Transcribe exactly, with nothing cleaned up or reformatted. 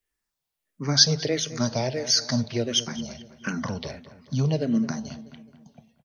Va ser tres vegades campió d'Espanya en ruta i una de muntanya.